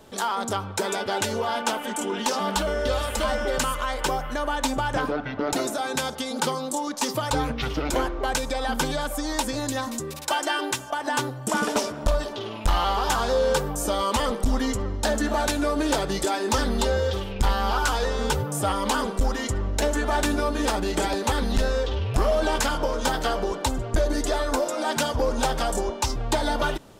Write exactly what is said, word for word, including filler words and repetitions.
Ata, gala gali water fi cool your thirst. Hype dem a hype but nobody bother. Designer King Kong Gucci father. What body gala fi a season ya. Padang, padang, bang. Ah yeah, Sam and Kudi. Everybody know me a the guy man yeah. Ah yeah, Sam and Kudi. Everybody know me a the guy man yeah. Roll like a boat, like a boat. Baby girl roll like a boat, like a boat. Tell everybody.